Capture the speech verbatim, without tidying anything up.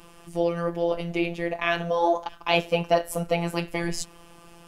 vulnerable, endangered animal. I think that something is like very